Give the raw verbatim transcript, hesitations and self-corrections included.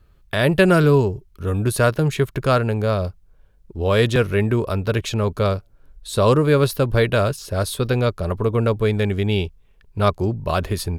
యాంటెన్నాలో రెండు శాతం షిఫ్ట్ కారణంగా వోయేజర్ రెండు అంతరిక్ష నౌక సౌర వ్యవస్థ బయట శాశ్వతంగా కనపడకుండా పోయిందని విని నాకు బాధేసింది.